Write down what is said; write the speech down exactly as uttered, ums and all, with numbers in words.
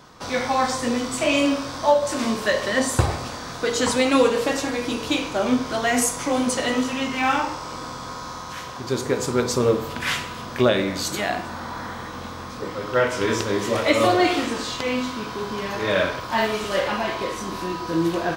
your horse to maintain optimum fitness, which, as we know, the fitter we can keep them, the less prone to injury they are. It just gets a bit sort of glazed. Yeah. But gradually, isn't it? He's like, it's oh. not like he's a strange people here. Yeah. And he's like, I might get some food and whatever.